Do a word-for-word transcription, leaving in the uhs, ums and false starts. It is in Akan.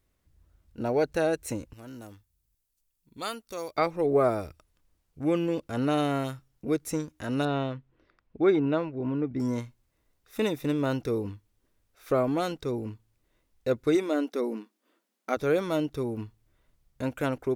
na wɔtaa te hɔn nam. Mantɔw ahorow a wonu anaa woti anaa woyi nam wɔ mu no bi nye Finifini mantɔw wɔ mu, Fraw mantɔw wɔ mu, Apuei mantɔw wɔ mu, Atɔre mantɔw wɔ mu, Nkrankor